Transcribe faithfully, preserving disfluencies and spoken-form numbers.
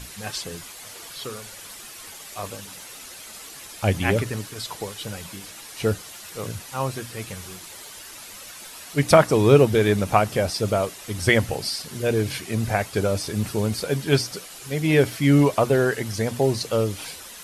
message, sermon, of an idea, academic discourse, an idea. Sure. So yeah. How is it taken root? We've talked a little bit in the podcast about examples that have impacted us, influenced, and just maybe a few other examples of